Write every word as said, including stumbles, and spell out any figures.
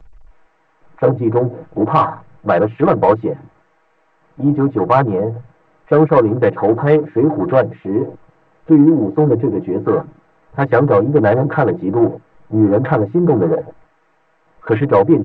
张纪中不怕，买了十万保险。一九九八年，张少林在筹拍《水浒传》时，对于武松的这个角色，他想找一个男人看了嫉妒，女人看了心动的人。可是找遍